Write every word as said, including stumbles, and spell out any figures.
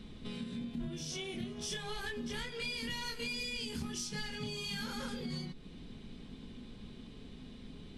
شیرین چون جان می روی خوشتر میان